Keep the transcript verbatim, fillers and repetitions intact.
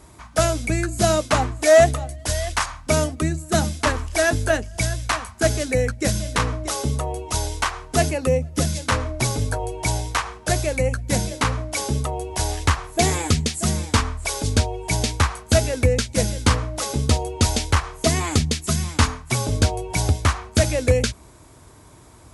Bambiza bate, Bambiza fete fete, take a lick, take a lick, take a lick, fat, take a lick, fat, take a lick.